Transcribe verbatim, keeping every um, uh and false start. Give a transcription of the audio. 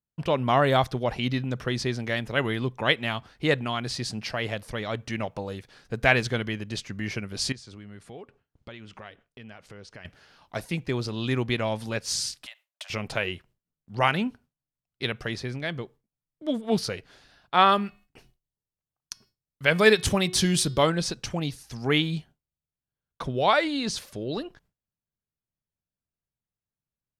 on Murray after what he did in the preseason game today, where he looked great now. He had nine assists and Trey had three. I do not believe that that is going to be the distribution of assists as we move forward, but he was great in that first game. I think there was a little bit of let's get DeJounte running in a preseason game, but we'll, we'll see. Um, VanVleet at twenty-two, Sabonis at twenty-three. Kawhi is falling.